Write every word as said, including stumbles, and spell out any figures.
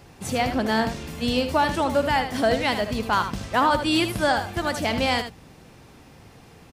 以前可能离观众都在很远的地方，然后第一次这么前面。